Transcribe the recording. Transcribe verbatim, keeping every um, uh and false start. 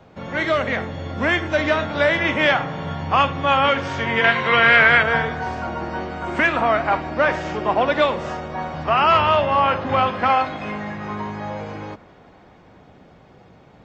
Bring her here. Bring the young lady here. Have mercy and grace. Fill her afresh with the Holy Ghost. Thou art welcome.